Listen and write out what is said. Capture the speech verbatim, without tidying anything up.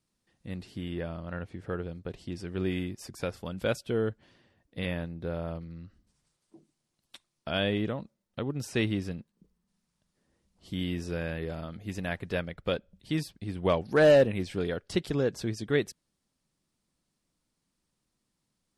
and he uh, I don't know if you've heard of him, but he's a really successful investor, and um, I don't I wouldn't say he's an he's a um, he's an academic, but he's he's well read and he's really articulate, so he's a great